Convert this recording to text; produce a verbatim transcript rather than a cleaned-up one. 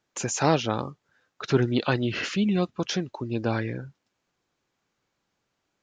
cesarza, który mi ani chwili odpoczynku nie daje.